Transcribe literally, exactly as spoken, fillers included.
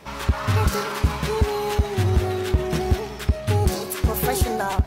Professional.